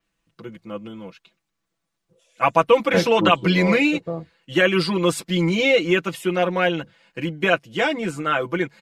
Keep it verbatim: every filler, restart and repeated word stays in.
прыгать на одной ножке. А потом пришло, да, блины, я лежу на спине, и это все нормально. Ребят, я не знаю, блин,